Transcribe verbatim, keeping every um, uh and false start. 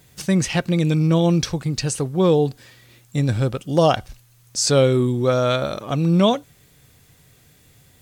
things happening in the non-talking Tesla world in the Herbert life. So uh, I'm not